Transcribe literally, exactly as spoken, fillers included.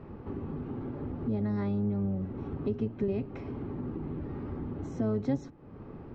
yan na nga yung i-click. So just